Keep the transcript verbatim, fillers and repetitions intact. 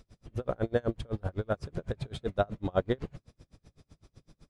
जर अन्याय आमच्यावर झालेला असेल तर त्याच्याविषयी दाद मागेल.